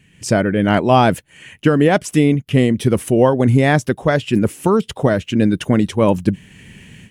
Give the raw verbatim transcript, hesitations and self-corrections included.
Saturday Night Live. Jeremy Epstein came to the fore when he asked a question, the first question in the twenty twelve debate.